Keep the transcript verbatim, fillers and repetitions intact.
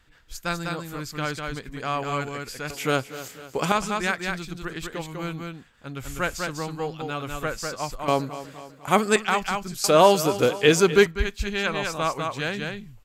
standing, standing up for this guy who's committed the R word, et cetera. But hasn't the actions of the British government and the threats to Rumble and now the threats to Ofcom, haven't they outed themselves that there is a big picture here? And I'll start with Jay.